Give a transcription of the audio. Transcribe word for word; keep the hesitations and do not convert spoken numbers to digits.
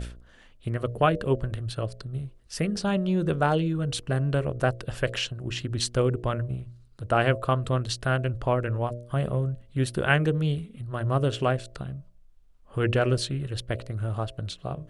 He never quite opened himself to me, since I knew the value and splendor of that affection which he bestowed upon me, that I have come to understand and pardon what I own used to anger me in my mother's lifetime, her jealousy respecting her husband's love.